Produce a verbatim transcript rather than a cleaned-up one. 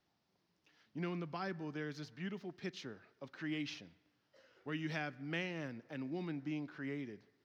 You know, in the Bible, there's this beautiful picture of creation where you have man and woman being created.